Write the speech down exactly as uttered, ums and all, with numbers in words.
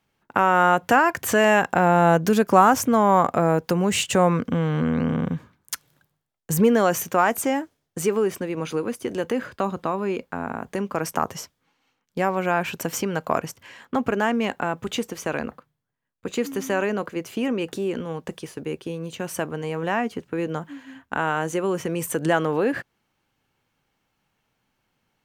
А, так, це а, дуже класно, а, тому що м, змінилася ситуація, з'явились нові можливості для тих, хто готовий а, тим користатись. Я вважаю, що це всім на користь. Ну, принаймні, а, почистився ринок. Почистився mm-hmm. ринок від фірм, які, ну, такі собі, які нічого з себе не являють. Відповідно, mm-hmm. а, з'явилося місце для нових.